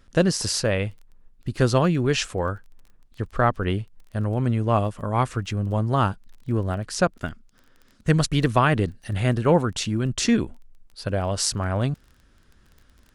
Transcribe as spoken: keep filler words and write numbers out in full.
That is to say, because all you wish for, your property, and a woman you love are offered you in one lot, you will not accept them. They must be divided and handed over to you in two, said Alice, smiling.